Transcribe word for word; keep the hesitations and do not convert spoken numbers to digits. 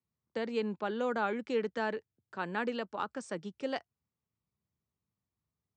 Doctor என் பல்லோட அழுக்கு எடுத்தாரு, கண்ணாடில பாக்க சகிக்கல.